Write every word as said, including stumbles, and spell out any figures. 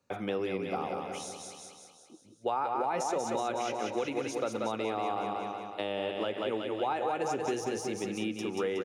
million dollars. Why, why so much, and what are you going to spend the money on? And like, like, you know, why, why does a business even need to raise